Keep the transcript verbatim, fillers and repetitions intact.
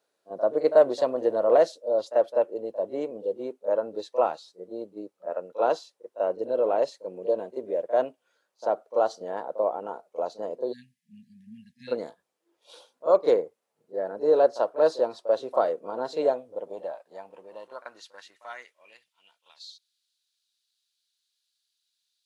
Nah, tapi kita bisa mengeneralize uh, step-step ini tadi menjadi parent based class. Jadi di parent class kita generalize, kemudian nanti biarkan subclassnya atau anak kelasnya itu yang detailnya. Oke, okay. Ya nanti lihat subclass yang specify. Mana sih yang berbeda? Yang berbeda itu akan dispecify oleh anak kelas.